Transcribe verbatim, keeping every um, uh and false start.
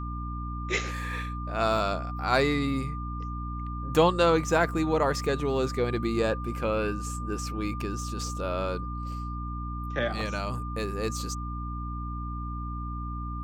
uh, I don't know exactly what our schedule is going to be yet because this week is just, uh, chaos. You know, it, it's just